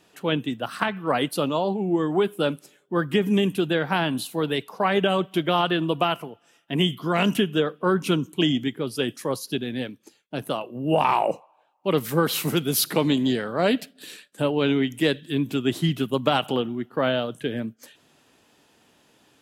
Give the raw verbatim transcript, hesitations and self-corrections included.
twenty. The Hagrites and all who were with them were given into their hands, for they cried out to God in the battle, and he granted their urgent plea because they trusted in him. I thought, wow, what a verse for this coming year, right? That when we get into the heat of the battle and we cry out to him.